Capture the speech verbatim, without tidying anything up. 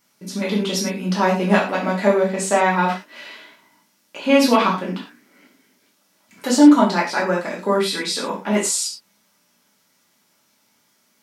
It didn't just make the entire thing up, like my co-workers say I have. Here's what happened. For some context, I work at a grocery store, and it's